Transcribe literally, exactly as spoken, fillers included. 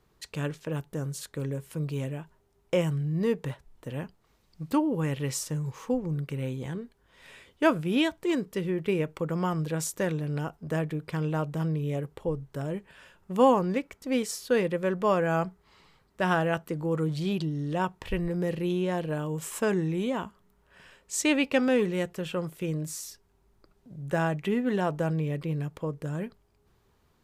för att den skulle fungera ännu bättre. Då är recensiongrejen. Jag vet inte hur det är på de andra ställena där du kan ladda ner poddar. Vanligtvis så är det väl bara det här att det går att gilla, prenumerera och följa. Se vilka möjligheter som finns där du laddar ner dina poddar.